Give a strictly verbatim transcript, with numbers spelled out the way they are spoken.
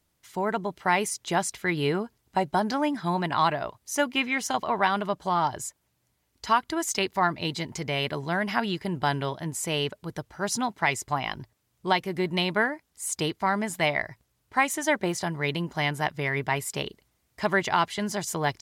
Affordable price just for you by bundling home and auto. So give yourself a round of applause. Talk to a State Farm agent today to learn how you can bundle and save with a personal price plan. Like a good neighbor, State Farm is there. Prices are based on rating plans that vary by state. Coverage options are selected